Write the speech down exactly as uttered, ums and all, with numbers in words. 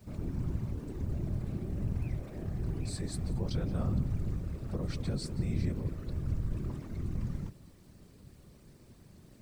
Jsi stvořena pro šťastný život.